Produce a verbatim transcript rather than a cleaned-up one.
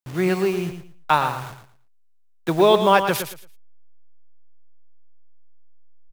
really are. The world might def-